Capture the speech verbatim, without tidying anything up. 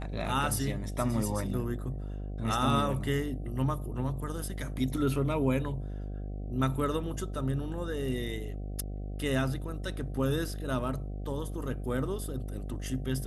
la ah, canción, sí, está sí, muy sí, buena. Sí, lo ubico. Ah, ok, no me, no me acuerdo de ese capítulo, suena bueno. Me acuerdo mucho también uno de que haz de cuenta que puedes grabar todos tus recuerdos en, en tu chip este